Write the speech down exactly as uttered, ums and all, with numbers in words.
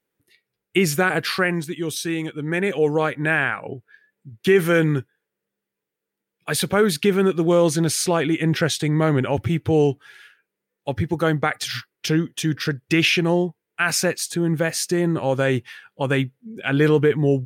Is that a trend that you're seeing at the minute or right now, given, I suppose, given that the world's in a slightly interesting moment? Are people, are people going back to, to, to traditional assets to invest in? Are they, are they a little bit more